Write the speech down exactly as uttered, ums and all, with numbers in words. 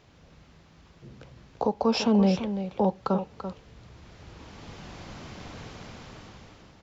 коко шанель окко